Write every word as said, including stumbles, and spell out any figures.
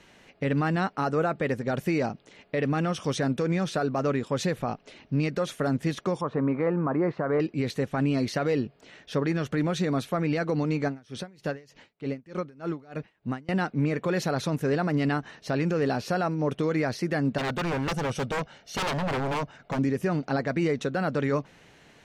Hermana Adora Pérez García. Hermanos José Antonio, Salvador y Josefa. Nietos Francisco, José Miguel, María Isabel y Estefanía Isabel. Sobrinos, primos y demás familia comunican a sus amistades que el entierro tendrá lugar mañana miércoles a las once de la mañana, saliendo de la sala mortuoria Sita en Tanatorio en Lázaro Soto, sala número uno, con dirección a la capilla y dicho tanatorio,